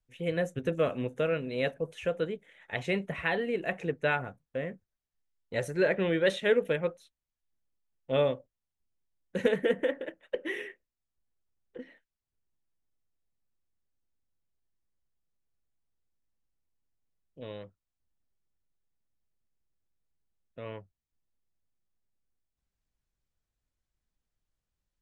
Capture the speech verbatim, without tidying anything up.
في ناس بتبقى مضطرة ان هي تحط الشطة دي عشان تحلي الاكل بتاعها، فاهم؟ يعني ساعات الاكل ما بيبقاش حلو فيحط. اه. اه. اه.